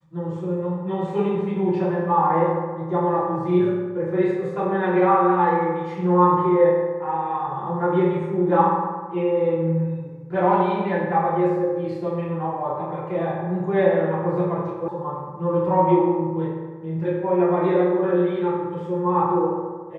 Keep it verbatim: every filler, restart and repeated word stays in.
non, so- non- non sono in fiducia nel mare, mettiamola così, preferisco starmene a galla e vicino anche a, a una via di fuga, e, mh, però lì meritava di essere visto almeno una volta perché comunque è una cosa particolare, insomma, non lo trovi ovunque, mentre poi la barriera corallina, tutto sommato